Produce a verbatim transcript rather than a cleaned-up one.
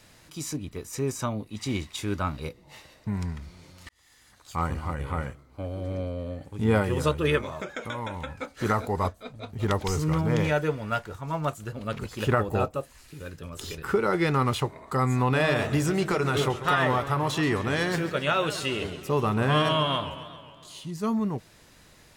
きすぎて生産を一時中断へ、うん、はいはいはい。おいやいや餃子といえば、うん、平子だ平子ですからね。宇都宮でもなく浜松でもなく平子だったって言われてますけれど、キクラゲのあの食感のねリズミカルな食感は楽しいよね、はい、中華に合うし。そうだね、刻むの